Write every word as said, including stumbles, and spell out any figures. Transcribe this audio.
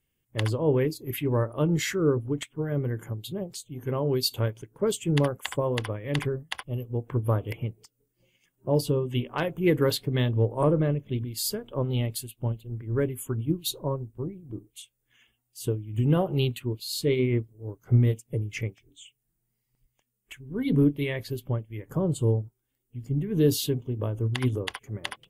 As always, if you are unsure of which parameter comes next, you can always type the question mark followed by enter, and it will provide a hint. Also, the I P address command will automatically be set on the access point and be ready for use on reboot. So you do not need to save or commit any changes. To reboot the access point via console, you can do this simply by the reload command.